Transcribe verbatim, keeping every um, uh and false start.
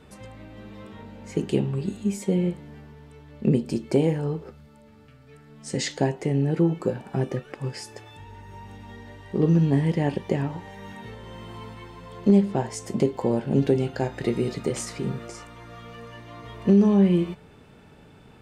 Seguiamo Mititel se scaten ruga adăpost. Lumânări ardeau. Nefast decor întuneca priviri de sfinți. Noi